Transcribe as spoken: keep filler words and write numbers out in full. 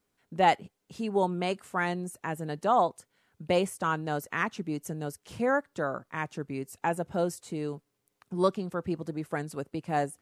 that he will make friends as an adult based on those attributes and those character attributes, as opposed to looking for people to be friends with because